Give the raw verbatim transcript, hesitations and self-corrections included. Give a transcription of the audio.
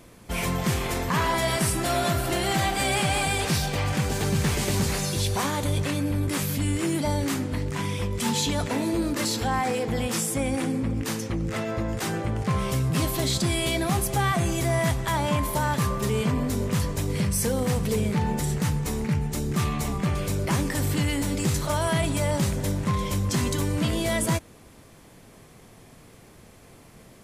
Alles nur für dich. Ich bade in Gefühlen, die schier unbeschreiblich sind. Wir verstehen uns beide einfach blind, so blind. Danke für die Treue, die du mir seit